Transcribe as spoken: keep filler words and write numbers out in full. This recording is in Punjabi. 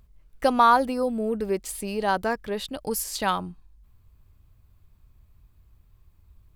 ਕਮਾਲ ਦਿਓ ਮੂਡ ਵਿਚ ਸੀ ਰਾਧਾ ਕ੍ਰਿਸ਼ਨ ਉਸ ਸ਼ਾਮ.